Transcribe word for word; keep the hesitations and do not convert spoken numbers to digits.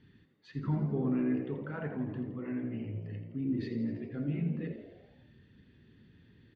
Si compone nel toccare contemporaneamente, quindi simmetricamente,